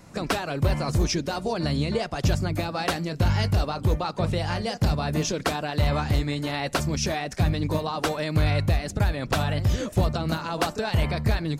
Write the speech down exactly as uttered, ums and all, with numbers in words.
Кароль Бетта звучит довольно нелепо. Честно говоря, мне до этого глубоко фиолетово. Вишер королева, и меня это смущает. Камень в голову, и мы это исправим, парень. Фото на аватаре, как камень в